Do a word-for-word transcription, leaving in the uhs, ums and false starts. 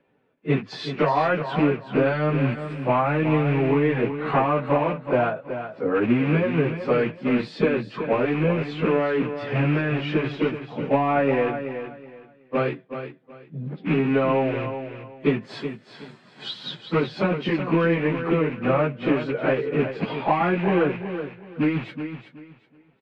It starts with them finding a way to carve up that thirty minutes, like you said, twenty minutes to write, ten minutes just of quiet. But, you know, it's for such a greater good, not just, I, it's hard to reach